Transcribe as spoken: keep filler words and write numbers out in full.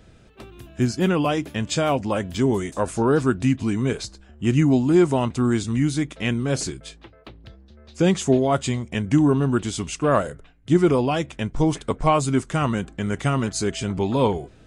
His inner light and childlike joy are forever deeply missed, yet he will live on through his music and message. Thanks for watching, and do remember to subscribe, give it a like and post a positive comment in the comment section below.